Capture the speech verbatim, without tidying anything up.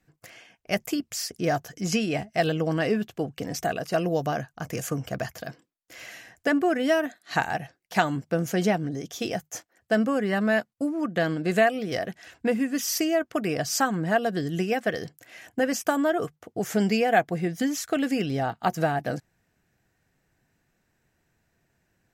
Ett tips är att ge eller låna ut boken istället. Jag lovar att det funkar bättre. Den börjar här, kampen för jämlikhet. Den börjar med orden vi väljer, med hur vi ser på det samhälle vi lever i. När vi stannar upp och funderar på hur vi skulle vilja att världen